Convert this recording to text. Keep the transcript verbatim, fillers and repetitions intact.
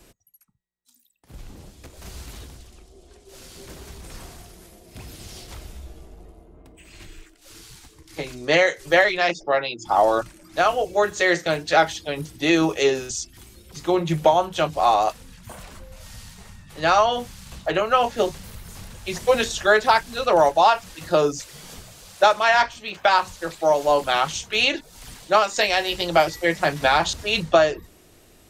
Okay, very, very nice running tower. Now what Ward Zare is going to, actually going to do is he's going to bomb jump up. Now, I don't know if he'll... He's going to skirt attack into the robot because that might actually be faster for a low mash speed. Not saying anything about spare time mash speed, but